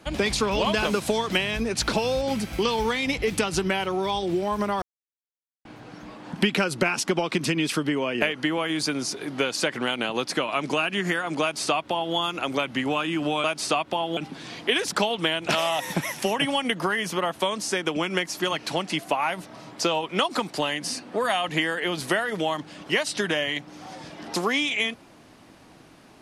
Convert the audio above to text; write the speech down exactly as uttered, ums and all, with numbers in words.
Thanks for holding Welcome. down the fort, man. It's cold, a little rainy. It doesn't matter. We're all warm in our... Because basketball continues for B Y U. Hey, B Y U's in the second round now. Let's go. I'm glad you're here. I'm glad softball won. I'm glad B Y U won. Glad softball won. It is cold, man. Uh, forty-one degrees, but our phones say the wind makes it feel like twenty-five. So no complaints. We're out here. It was very warm. Yesterday, three inch...